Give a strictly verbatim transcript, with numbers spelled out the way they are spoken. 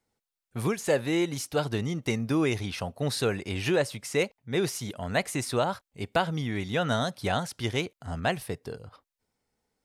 Vous le savez, l'histoire de Nintendo est riche en consoles et jeux à succès, mais aussi en accessoires, et parmi eux il y en a un qui a inspiré un malfaiteur.